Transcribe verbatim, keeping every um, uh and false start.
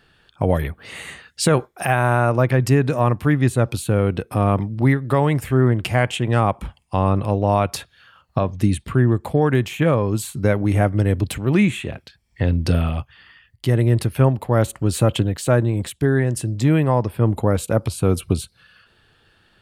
How are you? So, uh, like I did on a previous episode, um, we're going through and catching up on a lot of these pre-recorded shows that we haven't been able to release yet. And uh, getting into FilmQuest was such an exciting experience, and doing all the FilmQuest episodes was